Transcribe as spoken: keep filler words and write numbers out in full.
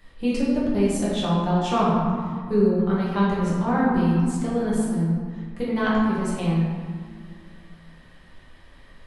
He took the place of Jean Valjean, who, on account of his arm being still in a sling, could not give his hand.